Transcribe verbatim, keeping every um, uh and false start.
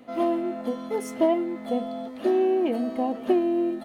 Gente, os gente, quien,